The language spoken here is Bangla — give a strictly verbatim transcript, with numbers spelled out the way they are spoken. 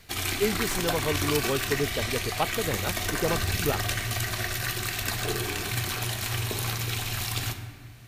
এই যে সিনেমা হলগুলো বয়স্কদের চাহিদাকে পাত্তা দেয় না, এটা আমার খুব লাগে।